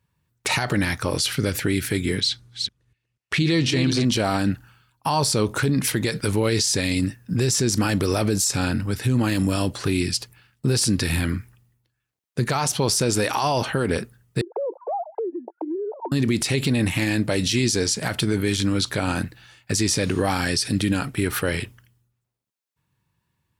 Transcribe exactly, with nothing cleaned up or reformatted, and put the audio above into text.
tabernacles for the three figures. Peter, James, and John also couldn't forget the voice saying, "This is my beloved Son, with whom I am well pleased. Listen to him." The gospel says they all heard it. They only to be taken in hand by Jesus after the vision was gone, as he said, "Rise and do not be afraid."